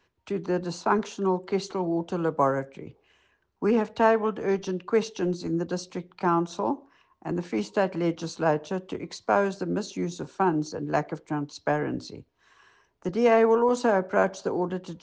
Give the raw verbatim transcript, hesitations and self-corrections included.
to the dysfunctional Kestrel Water Laboratory. We have tabled urgent questions in the District Council and the Free State Legislature to expose the misuse of funds and lack of transparency. The D A will also approach the Auditor